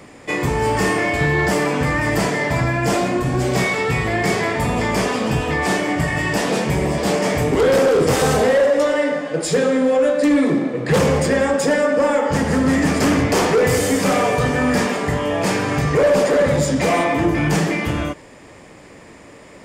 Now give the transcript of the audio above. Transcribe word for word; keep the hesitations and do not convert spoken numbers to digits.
Tell me what to do. Go downtown, buy margaritas, crazy about margaritas. Go crazy about margaritas.